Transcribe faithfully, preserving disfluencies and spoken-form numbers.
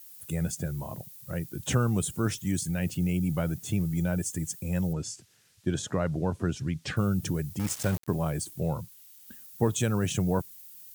Afghanistan model, right? The term was first used in nineteen eighty by the team of United States analysts to describe warfare's return to a decentralized form. Fourth generation warfare